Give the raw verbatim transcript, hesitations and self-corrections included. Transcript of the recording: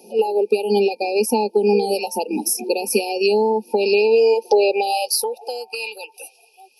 La golpearon en la cabeza con una de las armas. Gracias a Dios fue leve, fue más el susto que el golpe.